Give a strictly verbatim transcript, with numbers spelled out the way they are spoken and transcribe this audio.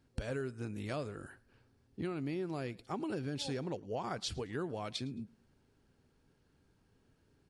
better than the other. You know what I mean? Like, I'm going to eventually, I'm going to watch what you're watching.